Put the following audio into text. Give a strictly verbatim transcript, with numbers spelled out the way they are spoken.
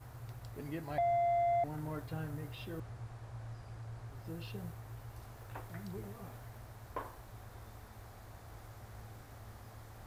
Gonna get my one more time, make sure position, and we are.